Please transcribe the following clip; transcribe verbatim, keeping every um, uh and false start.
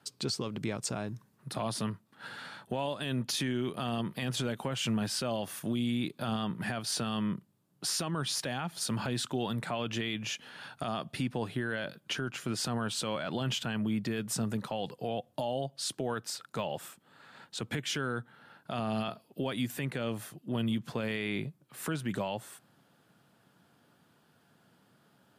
just love to be outside. That's awesome. Well, and to um, answer that question myself, we um, have some summer staff, some high school and college age uh, people here at church for the summer. So at lunchtime, we did something called all, all sports golf. So picture uh, what you think of when you play Frisbee golf.